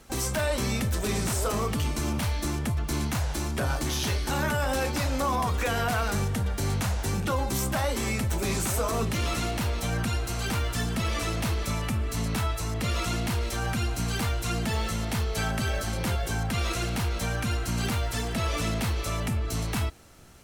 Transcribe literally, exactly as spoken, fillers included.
Стоит высокий, так же одиноко. Дуб стоит высокий.